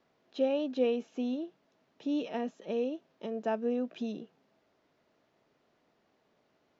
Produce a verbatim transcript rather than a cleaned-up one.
J J C P S A and W P